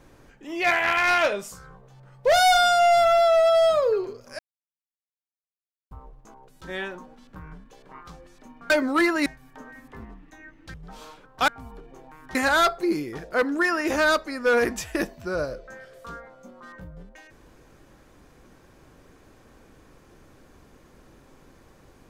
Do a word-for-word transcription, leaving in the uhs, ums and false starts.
Yes! Woo! And I'm really I'm happy. I'm really happy that I did that.